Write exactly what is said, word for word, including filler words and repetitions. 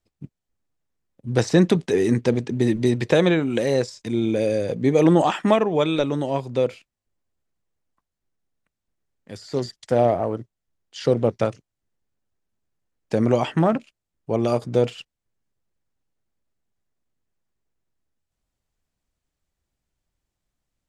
بس انتوا بت... انت بت... ب- بتعمل القلقاس ال... بيبقى لونه احمر ولا لونه اخضر؟ الصوص بتاع او الشوربه بتاعته تعمله احمر ولا اخضر؟